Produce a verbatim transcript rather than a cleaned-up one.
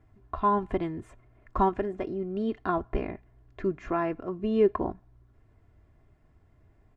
confidence, confidence that you need out there to drive a vehicle.